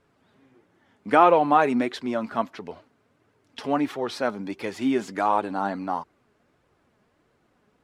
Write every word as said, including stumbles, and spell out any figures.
God Almighty makes me uncomfortable twenty-four seven because He is God and I am not.